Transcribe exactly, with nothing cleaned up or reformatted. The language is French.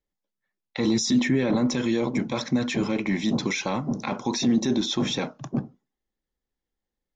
Elle est située à l'intérieur du parc naturel du Vitosha, à proximité de Sofia.